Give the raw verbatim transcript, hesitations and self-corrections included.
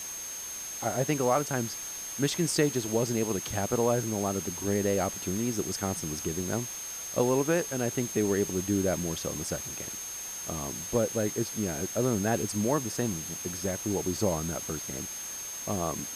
I, I think a lot of times Michigan State just wasn't able to capitalize on a lot of the grade A opportunities that Wisconsin was giving them a little bit, and I think they were able to do that more so in the second game. Um, but like it's yeah, other than that, it's more of the same exactly what we saw in that first game. Um,